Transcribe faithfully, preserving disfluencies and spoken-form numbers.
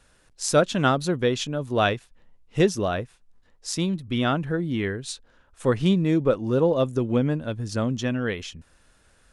Such an observation of life, his life, seemed beyond her years, for he knew but little of the women of his own generation.